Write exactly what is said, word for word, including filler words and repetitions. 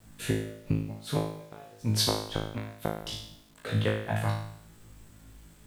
für so ein Könnt ihr einfach